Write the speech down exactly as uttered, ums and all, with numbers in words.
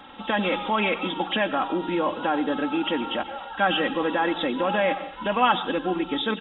Pitanje ko je i zbog čega ubio Davida Dragičevića, kaže Govedarica i dodaje da vlast Republike Srpske